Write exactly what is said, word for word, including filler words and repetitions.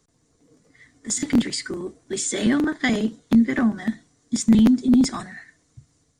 The secondary school, Liceo Maffei in Verona, is named in his honor.